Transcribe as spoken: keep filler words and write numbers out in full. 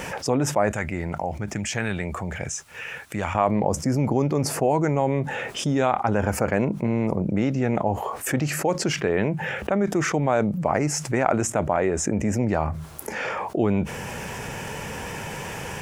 soll es weitergehen, auch mit dem Channeling-Kongress. Wir haben aus diesem Grund uns vorgenommen, hier alle Referenten und Medien auch für dich vorzustellen, damit du schon mal weißt, wer alles dabei ist in diesem Jahr. Und